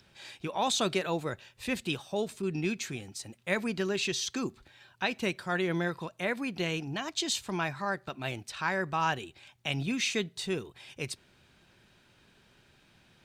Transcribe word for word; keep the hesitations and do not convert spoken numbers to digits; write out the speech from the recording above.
You'll also get over fifty whole food nutrients in every delicious scoop. I take Cardio Miracle every day, not just for my heart, but my entire body. And you should too. It's